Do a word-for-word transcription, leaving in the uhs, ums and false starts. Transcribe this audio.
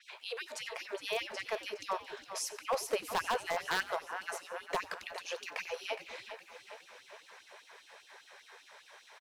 Iba vďaka mne, vďaka tejto sprostej fáze, áno, nazvime tak, pretože taká je,